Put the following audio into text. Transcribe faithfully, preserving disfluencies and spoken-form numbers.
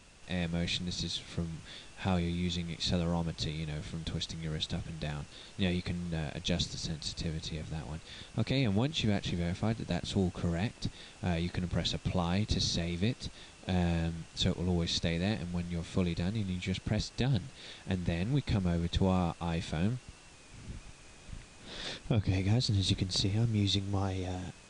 air motion. This is from how you're using accelerometer, you know, from twisting your wrist up and down. You know, you can uh, adjust the sensitivity of that one. Okay, and once you've actually verified that that's all correct, uh, you can press apply to save it. Um, so it will always stay there, and when you're fully done, you just press done. And then we come over to our iPhone. Okay guys, and as you can see, I'm using my uh,